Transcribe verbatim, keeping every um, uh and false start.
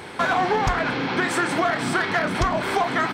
This is where shit gets real fucking